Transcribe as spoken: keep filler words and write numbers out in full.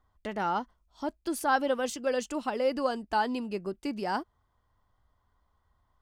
ಕಟ್ಟಡ ಹತ್ತು ಸಾವಿರ ವರ್ಷಗಳಷ್ಟು ಹಳೇದು ಅಂತ ನಿಮ್ಗೆ ಗೊತ್ತಿದ್ಯಾ?